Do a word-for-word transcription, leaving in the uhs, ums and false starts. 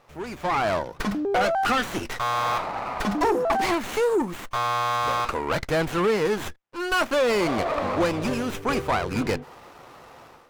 Free file. A car seat. Oh, a pair of shoes. The correct answer is nothing. When you use Free File, you get